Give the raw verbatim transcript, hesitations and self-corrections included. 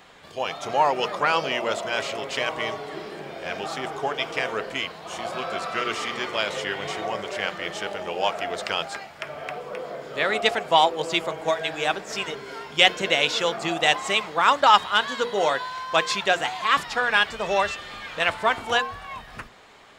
Point. Tomorrow we'll crown the U S national champion, and we'll see if Courtney can repeat. She's looked as good as she did last year when she won the championship in Milwaukee, Wisconsin. Very different vault we'll see from Courtney. We haven't seen it yet today. She'll do that same round off onto the board, but she does a half turn onto the horse, then a front flip,